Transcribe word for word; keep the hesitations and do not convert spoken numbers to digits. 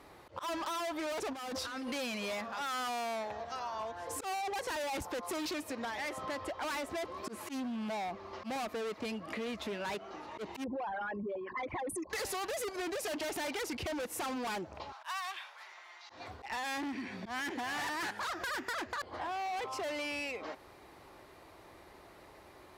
Um, I'll be, what about you? I'm doing, yeah. Oh, oh. So what are your expectations tonight? I expect, oh, I expect to see more, more of everything glittering, like the people around here. You know? I can see. So this evening, this your dress, I guess you came with someone. Ah. Uh, uh, oh, actually.